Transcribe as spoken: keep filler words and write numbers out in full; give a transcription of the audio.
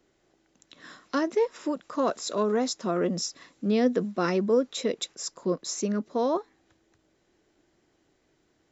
are there food courts or restaurants near the Bible Church Singapore?